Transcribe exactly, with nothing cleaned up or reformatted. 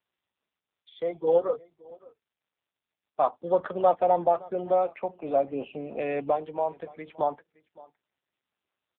Şey doğru. Bak bu bakımdan falan baktığında çok güzel diyorsun. Ee, bence mantıklı, hiç mantıklı.